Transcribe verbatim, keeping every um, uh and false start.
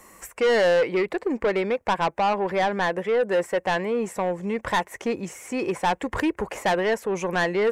Parce qu'il euh, y a eu toute une polémique par rapport au Real Madrid. Cette année, ils sont venus pratiquer ici et ça a tout pris pour qu'ils s'adressent aux journalistes